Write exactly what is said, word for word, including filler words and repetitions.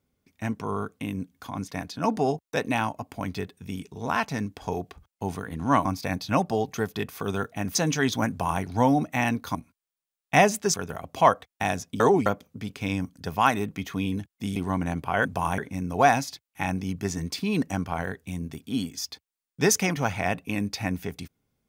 emperor in Constantinople that now appointed the Latin Pope over in Rome. Constantinople drifted further and centuries went by. Rome and Constantinople as the further apart, as Europe became divided between the Roman Empire in the west and the Byzantine Empire in the east. This came to a head in ten fifty-four.